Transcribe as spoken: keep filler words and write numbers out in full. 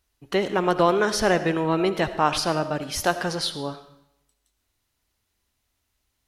La Madonna sarebbe nuovamente apparsa alla barista a casa sua.